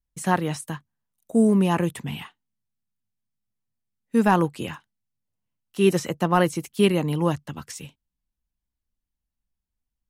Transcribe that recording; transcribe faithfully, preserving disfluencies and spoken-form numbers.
sarjasta Kuumia rytmejä. Hyvä lukija. Kiitos, että valitsit kirjani luettavaksi.